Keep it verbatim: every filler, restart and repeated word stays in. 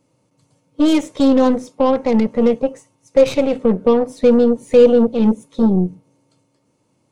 He is keen on sport and athletics, especially football, swimming, sailing and skiing.